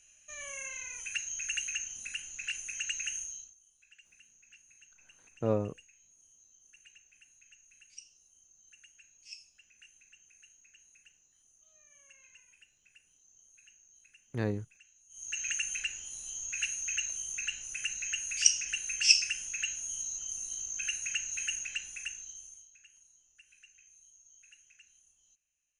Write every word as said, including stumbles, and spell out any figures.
اه. ايوه.